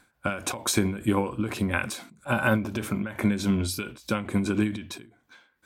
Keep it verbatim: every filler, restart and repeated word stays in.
uh, toxin that you're looking at, and the different mechanisms that Duncan's alluded to.